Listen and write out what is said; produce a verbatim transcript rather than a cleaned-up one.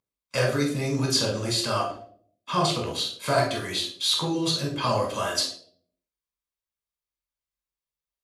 Everything would suddenly stop. Hospitals, factories, schools, and power plants.